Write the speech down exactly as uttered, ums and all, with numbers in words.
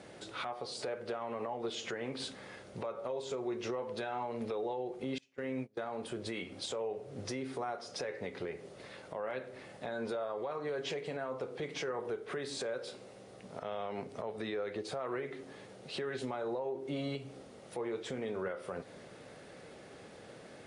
half a step down on all the strings, but also we drop down the low E string down to D, so D flat technically. All right, and uh, while you are checking out the picture of the preset um, of the uh, guitar rig, here is my low E for your tuning reference.